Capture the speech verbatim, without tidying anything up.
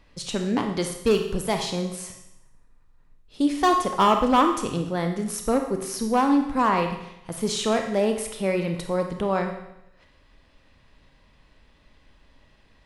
his tremendous big possessions. He felt it all belonged to England and spoke with swelling pride as his short legs carried him toward the door.